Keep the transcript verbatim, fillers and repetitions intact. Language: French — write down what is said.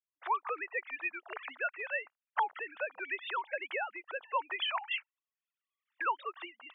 Qualcomm est accusé de conflit d'intérêts en pleine vague de méfiance à l'égard des plateformes d'échange. L'entreprise dispose